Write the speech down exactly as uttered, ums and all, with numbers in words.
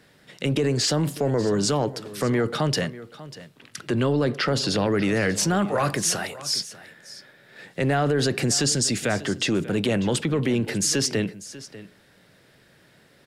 and getting some form of a result from your content. The know, like, trust is already there. It's not rocket science. And now there's a consistency factor to it. But again, most people are being consistent